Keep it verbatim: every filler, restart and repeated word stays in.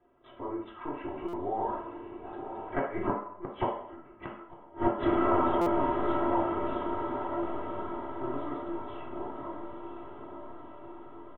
But it's crucial to the war. Hey, let's talk to the resistance will come.